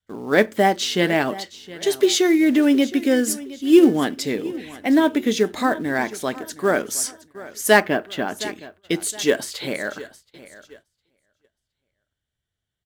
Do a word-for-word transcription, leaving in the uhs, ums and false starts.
Rip that shit out. Just be sure you're doing it because you want to, and not because your partner acts like it's gross. Sack up, Chachi. It's just hair.